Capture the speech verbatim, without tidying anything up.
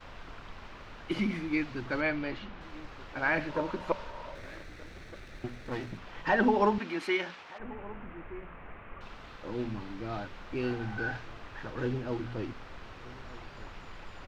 ايزي جدا. تمام ماشي. انا عارف انت ممكن تفكر. طيب هل هو اوروبي الجنسيه؟ اوه ماي جاد جامد ده، احنا قريبين قوي. طيب